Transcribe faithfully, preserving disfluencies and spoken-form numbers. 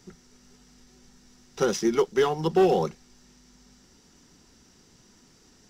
Percy looked beyond the board.